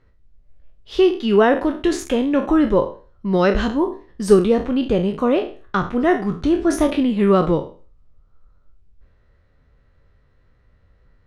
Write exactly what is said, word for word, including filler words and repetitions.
সেই Q R ক'ডটো scan নকৰিব। মই ভাবো যদি আপুনি তেনে কৰে, আপোনাৰ গোটেই পইচাখিনি হেৰুৱাব।